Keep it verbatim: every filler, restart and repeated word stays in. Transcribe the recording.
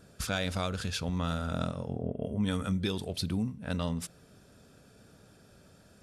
vrij eenvoudig is om, uh, om je een beeld op te doen. En dan